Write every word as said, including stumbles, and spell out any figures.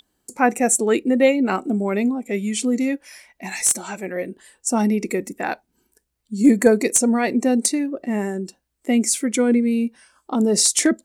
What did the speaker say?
podcast late in the day, not in the morning like I usually do, and I still haven't written, so I need to go do that. You go get some writing done too, and thanks for joining me on this trip